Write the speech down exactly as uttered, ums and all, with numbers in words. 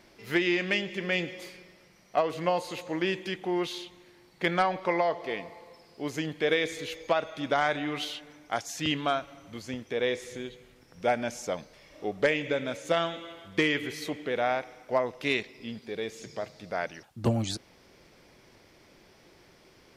veementemente aos nossos políticos que não coloquem os interesses partidários acima dos interesses da nação. O bem da nação deve superar qualquer interesse partidário. Dom José